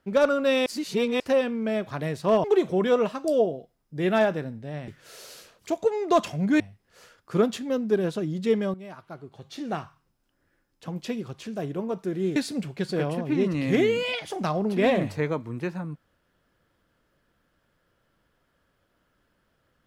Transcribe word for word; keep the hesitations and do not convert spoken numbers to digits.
민간은행 시스템에 관해서 충분히 고려를 하고 내놔야 되는데 조금 더 정교해. 그런 측면들에서 이재명의 아까 그 거칠다, 정책이 거칠다 이런 것들이 했으면 좋겠어요. 그러니까 최피디님, 계속 나오는 게 제가 문제 삼